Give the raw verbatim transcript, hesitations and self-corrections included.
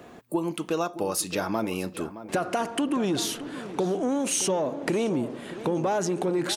quanto pela posse de armamento. Tratar tudo isso como um só crime, com base em conexões